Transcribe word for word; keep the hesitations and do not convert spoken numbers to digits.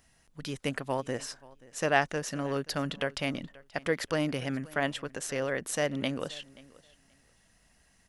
"What do you think of all this?" said Athos in a low tone to D'Artagnan, after explaining to him in French what the sailor had said in English.